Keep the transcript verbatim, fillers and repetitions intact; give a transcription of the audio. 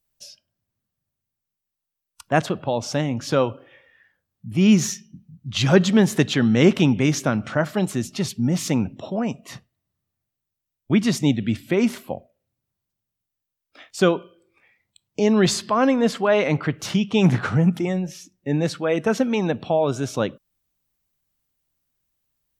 That's what Paul's saying. So these judgments that you're making based on preference is just missing the point. We just need to be faithful. So in responding this way and critiquing the Corinthians in this way, it doesn't mean that Paul is this like